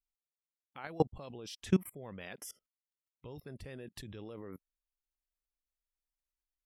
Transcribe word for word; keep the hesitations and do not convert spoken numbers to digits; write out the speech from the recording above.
I will publish two formats, both intended to deliver